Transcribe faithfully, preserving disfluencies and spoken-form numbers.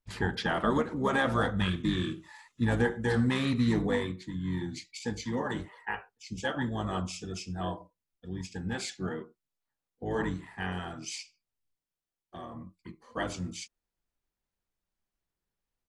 peer chat or what, whatever it may be. You know, there, there may be a way to use, since you already have, since everyone on Citizen Health, at least in this group, already has um, a presence